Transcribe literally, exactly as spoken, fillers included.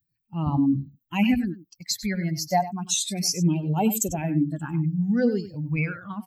Um, I haven't experienced that much stress in my life that I'm that I'm really aware of.